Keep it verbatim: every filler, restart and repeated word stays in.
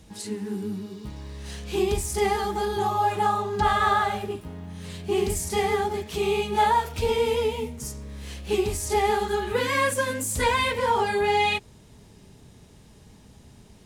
He's still the Lord Almighty. He's still the King of Kings. He's still the risen Savior.